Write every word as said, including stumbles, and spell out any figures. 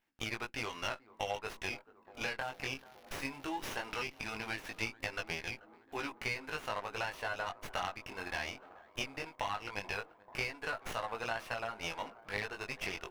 ഇരുപത്തിയൊന്ന് ഓഗസ്റ്റിൽ ലഡാക്കിൽ സിന്ധു സെൻട്രൽ യൂണിവേഴ്സിറ്റി എന്ന പേരിൽ ഒരു കേന്ദ്ര സർവകലാശാല സ്ഥാപിക്കുന്നതിനായി ഇന്ത്യൻ പാർലമെന്റ് കേന്ദ്ര സർവകലാശാല നിയമം ഭേദഗതി ചെയ്തു.